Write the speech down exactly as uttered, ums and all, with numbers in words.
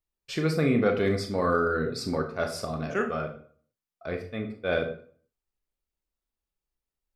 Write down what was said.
She was thinking about doing some more some more tests on it, sure. But I think that